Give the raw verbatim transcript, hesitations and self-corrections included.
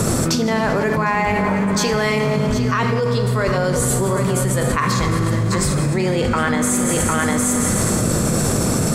Argentina, Uruguay, Chile. I'm looking for those little pieces of passion. Just really honest, really honest.